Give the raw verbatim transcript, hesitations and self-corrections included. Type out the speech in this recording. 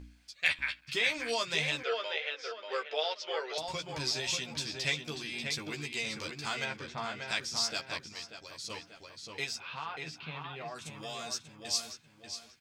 Game one, they had their moments where Baltimore was put in position to take the lead, to win the game, but time after time, Texas stepped up and made the play. So, as hot as Camden Yards was, as